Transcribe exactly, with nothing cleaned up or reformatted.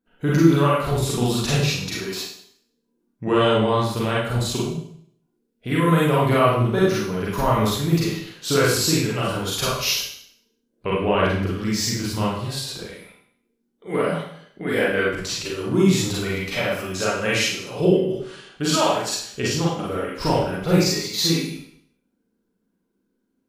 who drew the Night Constable's attention to it. Where was the Night Constable? He remained on guard in the bedroom where the crime was committed, so as to see that nothing was touched. But why didn't the police see this mark yesterday? Well, we had no particular reason to make a careful examination of the hall. Besides, it's not a very prominent place, as you see.